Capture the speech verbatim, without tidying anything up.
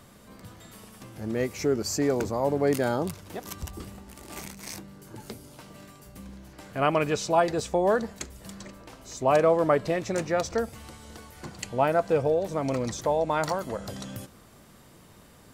And make sure the seal is all the way down. Yep. And I'm going to just slide this forward, slide over my tension adjuster, line up the holes, and I'm going to install my hardware.